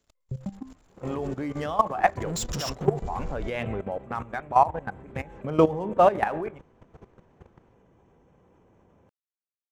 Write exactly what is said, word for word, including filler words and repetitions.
Mình luôn ghi nhớ và áp dụng trong suốt khoảng thời gian mười một năm gắn bó với ngành fitness. Mình luôn hướng tới giải quyết